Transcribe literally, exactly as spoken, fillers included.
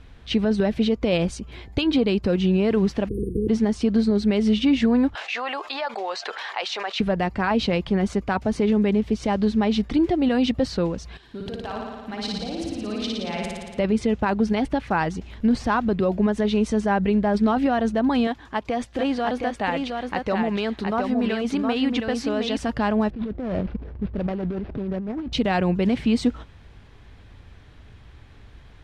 do F G T S. Tem direito ao dinheiro os trabalhadores nascidos nos meses de junho, julho e agosto. A estimativa da Caixa é que nessa etapa sejam beneficiados mais de trinta milhões de pessoas. No total, mais de dez milhões de reais devem ser pagos nesta fase. No sábado, algumas agências abrem das nove horas da manhã até as três horas da tarde. Até o momento, nove milhões e meio de pessoas já sacaram o F G T S. Os trabalhadores que ainda não retiraram o benefício